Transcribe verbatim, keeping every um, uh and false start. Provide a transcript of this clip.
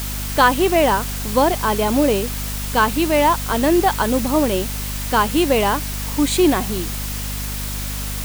काही वेळा वर आल्यामुळे, काही वेळा आनंद अनुभवणे, काही वेळा खुशी नाही.